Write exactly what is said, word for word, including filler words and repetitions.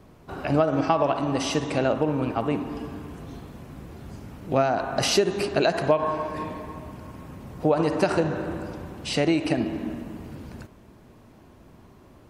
عنوان المحاضرة إن الشرك لظلم عظيم. والشرك الأكبر هو أن يتخذ شريكا